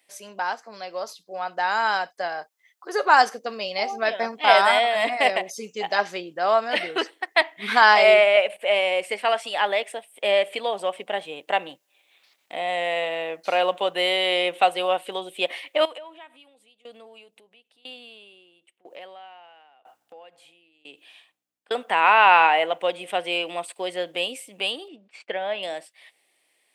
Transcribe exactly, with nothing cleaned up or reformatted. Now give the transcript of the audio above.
assim, básica, um negócio, tipo, uma data, coisa básica também, né? Você vai perguntar é, né? né, o sentido da vida, oh, meu Deus. Mas... É, é, você fala assim, Alexa, é, filosofe pra, gente, pra mim, é, pra ela poder fazer a filosofia. Eu, eu já vi uns vídeos no YouTube que, tipo, ela pode... cantar, ela pode fazer umas coisas bem, bem estranhas.